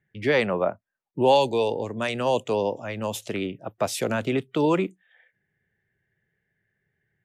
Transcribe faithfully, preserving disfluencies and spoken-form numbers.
Genova, luogo ormai noto ai nostri appassionati lettori.